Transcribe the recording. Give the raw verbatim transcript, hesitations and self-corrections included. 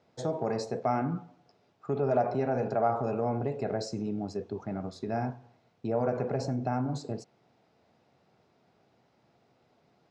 por este pan, fruto de la tierra del trabajo del hombre que recibimos de tu generosidad, y ahora te presentamos el